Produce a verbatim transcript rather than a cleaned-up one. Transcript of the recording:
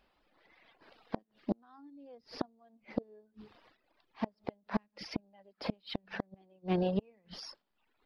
That Malini is someone who has been practicing meditation for many, many years.